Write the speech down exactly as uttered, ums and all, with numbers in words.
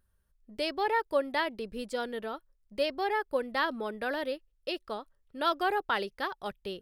ଦେବରାକୋଣ୍ଡା ଡିଭିଜନ୍‌ର ଦେବରାକୋଣ୍ଡା ମଣ୍ଡଳରେ ଏକ ନଗରପାଳିକା ଅଟେ ।